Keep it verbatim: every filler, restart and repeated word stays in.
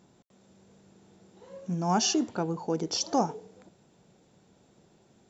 но ошибка выходит что